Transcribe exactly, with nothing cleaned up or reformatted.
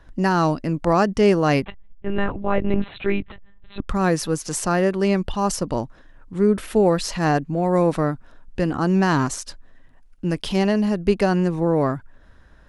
Now, in broad daylight, in that widening street, surprise was decidedly impossible. Rude force had, moreover, been unmasked, and the cannon had begun the roar.